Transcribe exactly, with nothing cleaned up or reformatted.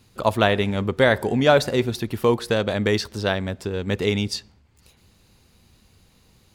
afleiding beperken om juist even een stukje focus te hebben en bezig te zijn met, uh, met één iets?